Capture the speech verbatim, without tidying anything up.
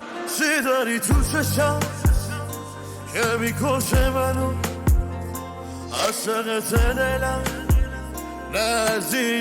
چی داری تو چشم که میکشه منو عاشقت دلم نزدیک